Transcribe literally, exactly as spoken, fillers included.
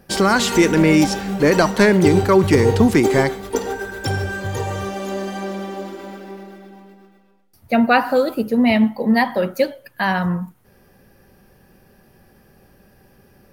slash Vietnamese để đọc thêm những câu chuyện thú vị khác. Trong quá khứ thì chúng em cũng đã tổ chức um,